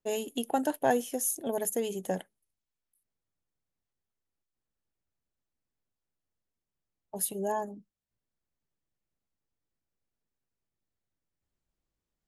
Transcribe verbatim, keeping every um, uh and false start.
Ok, ¿y cuántos países lograste visitar o ciudades?